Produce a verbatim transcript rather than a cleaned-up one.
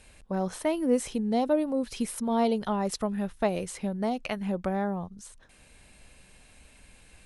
While saying this, he never removed his smiling eyes from her face, her neck and her bare arms.